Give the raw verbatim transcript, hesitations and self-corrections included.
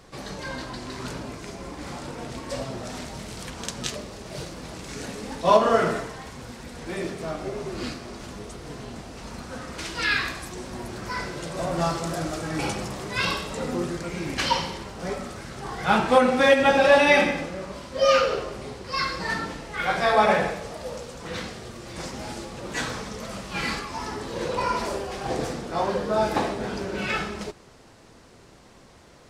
Order. Please come. Ang confirm na talalim. Kakawarin. Kawin ba?